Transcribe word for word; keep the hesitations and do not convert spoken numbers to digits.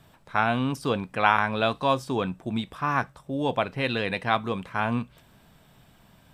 ทั้งส่วนกลางแล้วก็ส่วนภูมิภาคทั่วประเทศเลยนะครับรวมทั้ง